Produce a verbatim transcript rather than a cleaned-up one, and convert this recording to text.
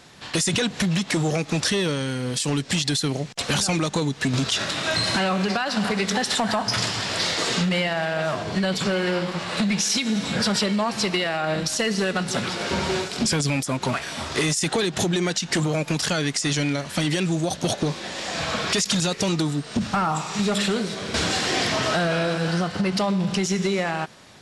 Et c'est quel public que vous rencontrez euh, sur le pitch de Sevran? Il ressemble à quoi votre public? Alors de base, on fait des treize trente ans. Mais euh, notre public cible, essentiellement, c'est des euh, seize vingt-cinq. seize vingt-cinq ans. Ouais. Et c'est quoi les problématiques que vous rencontrez avec ces jeunes-là? Enfin, ils viennent vous voir pourquoi? Qu'est-ce qu'ils attendent de vous? Ah, plusieurs choses. Euh, dans un premier temps, donc les aider à...